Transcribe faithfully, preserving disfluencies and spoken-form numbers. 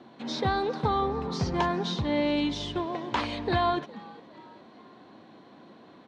伤痛向谁说？老天。